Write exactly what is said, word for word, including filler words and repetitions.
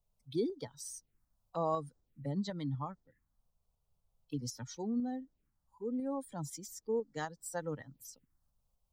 Gigas av Benjamin Harper. Illustrationer Julio Francisco Garza Lorenzo.